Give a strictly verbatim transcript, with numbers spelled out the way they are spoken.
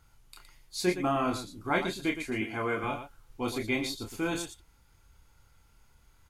Sigmar's greatest victory, however, was against the first